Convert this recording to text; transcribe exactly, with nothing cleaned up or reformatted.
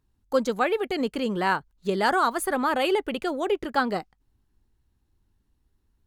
கொஞ்சம் வழி விட்டு நிக்கிறீங்களா? எல்லாரும் அவசரமா ரயில பிடிக்க ஓடிட்டு இருக்காங்க.